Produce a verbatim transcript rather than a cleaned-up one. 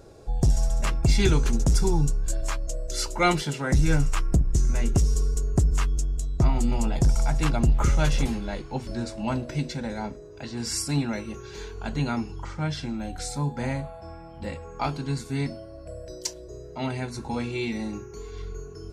Like, she looking too scrumptious right here. Like, I don't know, like, I think I'm crushing, like, off this one picture that I've I just seen right here. I think I'm crushing, like, so bad that after this vid, I'm gonna have to go ahead and